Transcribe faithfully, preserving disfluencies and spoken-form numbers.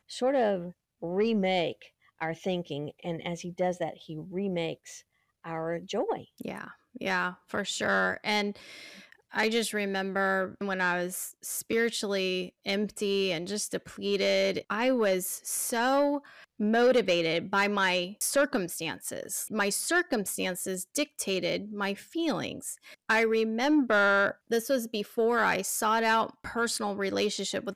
sort of remake our thinking. And as he does that, he remakes our joy. Yeah, yeah, for sure. And I just remember when I was spiritually empty and just depleted, I was so motivated by my circumstances. My circumstances dictated my feelings. I remember this was before I sought out personal relationship with